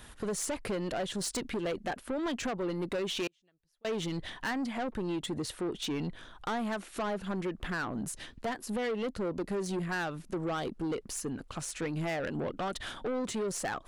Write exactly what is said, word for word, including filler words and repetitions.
For the second, I shall stipulate that for my trouble in negotiation and persuasion, and helping you to this fortune, I have five hundred pounds. That's very little, because you have the ripe lips and the clustering hair and whatnot, all to yourself.